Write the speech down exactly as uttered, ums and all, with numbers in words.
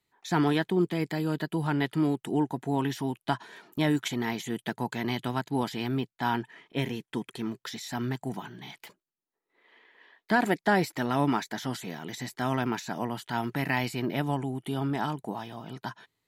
Samoja tunteita, joita tuhannet muut ulkopuolisuutta ja yksinäisyyttä kokeneet ovat vuosien mittaan eri tutkimuksissamme kuvanneet. Tarve taistella omasta sosiaalisesta olemassaolosta on peräisin evoluutiomme alkuajoilta,